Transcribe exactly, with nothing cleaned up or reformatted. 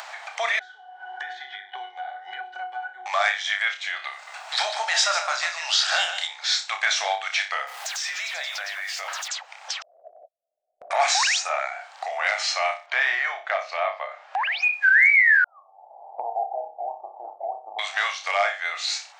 Por isso, decidi tornar meu trabalho mais divertido. Vou começar a fazer uns rankings do pessoal do Titã. Se liga aí na eleição. Nossa, com essa até eu casava. Os meus drivers